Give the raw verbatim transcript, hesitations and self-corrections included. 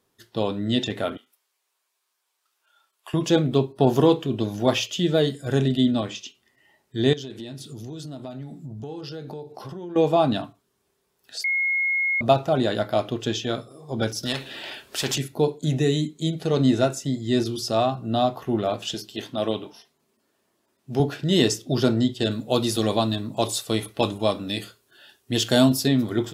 to nie ciekawi. Kluczem do powrotu do właściwej religijności leży więc w uznawaniu Bożego Królowania. Batalia, jaka toczy się obecnie przeciwko idei intronizacji Jezusa na króla wszystkich narodów. Bóg nie jest urzędnikiem odizolowanym od swoich podwładnych, mieszkającym w luksusowym